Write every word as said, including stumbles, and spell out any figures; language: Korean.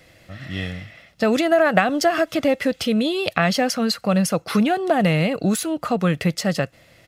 예. 자, 우리나라 남자 하키 대표팀이 아시아 선수권에서 구 년 만에 우승컵을 되찾았.